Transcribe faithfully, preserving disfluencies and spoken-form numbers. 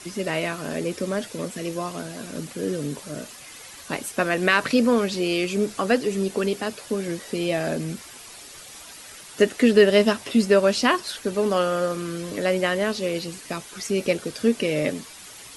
Tu sais d'ailleurs, euh, les tomates, je commence à les voir euh, un peu, donc euh, ouais, c'est pas mal. Mais après, bon, j'ai, je, en fait, je m'y connais pas trop. Je fais... Euh, peut-être que je devrais faire plus de recherches, parce que bon, dans l'année dernière, j'ai, j'ai essayé de faire pousser quelques trucs et